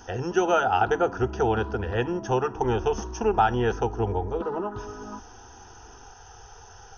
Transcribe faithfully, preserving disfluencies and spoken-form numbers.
엔저가 아베가 그렇게 원했던 엔저를 통해서 수출을 많이 해서 그런 건가? 그러면은